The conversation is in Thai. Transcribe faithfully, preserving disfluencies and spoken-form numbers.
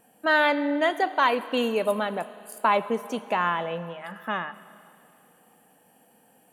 มันน่าจะปลายปีประมาณแบบปลายพฤศจิกาอะไรอย่างเงี้ยค่ะ